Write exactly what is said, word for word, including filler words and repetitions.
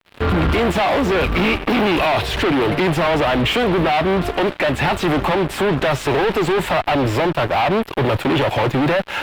Ihnen zu Hause, oh, Entschuldigung, Ihnen zu Hause einen schönen guten Abend und ganz herzlich willkommen zu Das Rote Sofa am Sonntagabend und natürlich auch heute wieder